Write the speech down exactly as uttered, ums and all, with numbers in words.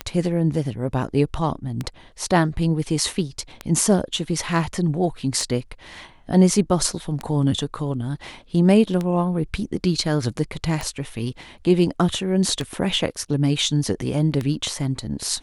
walked hither and thither about the apartment, stamping with his feet in search of his hat and walking-stick, and as he bustled from corner to corner, he made Laurent repeat the details of the catastrophe, giving utterance to fresh exclamations at the end of each sentence.